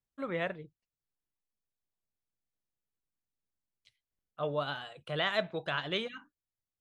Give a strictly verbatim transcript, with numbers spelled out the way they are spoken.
كله بيهري. هو كلاعب وكعقليه